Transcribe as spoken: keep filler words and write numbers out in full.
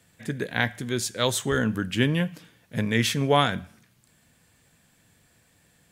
to activists elsewhere in Virginia and nationwide.